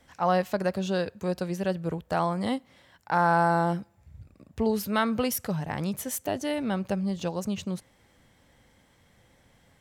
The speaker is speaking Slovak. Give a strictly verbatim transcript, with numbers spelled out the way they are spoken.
Ale fakt akože bude to vyzerať brutálne. A plus mám blízko hranice stade, mám tam hneď železničnú